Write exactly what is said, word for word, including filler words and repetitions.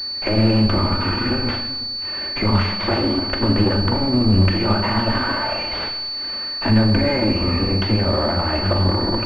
Aegon, your fate will be a boon to your allies, and a bane to your rivals.